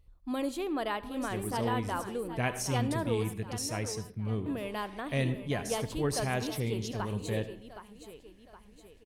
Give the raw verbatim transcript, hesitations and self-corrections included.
म्हणजे मराठी माणसाला डावलून त्यांना रोज मिळणार नाही. And yes, the course has changed a little bit.